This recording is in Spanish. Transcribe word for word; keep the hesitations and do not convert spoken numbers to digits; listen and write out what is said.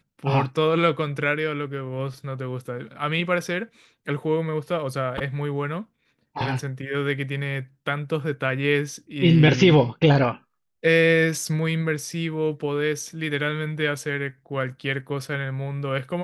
Por Ajá. todo lo contrario a lo que vos no te gusta. A mi parecer, el juego me gusta, o sea, es muy bueno en el Ajá. sentido de que tiene tantos detalles y Inmersivo, claro. es muy inmersivo, podés literalmente hacer cualquier cosa en el mundo. Es como,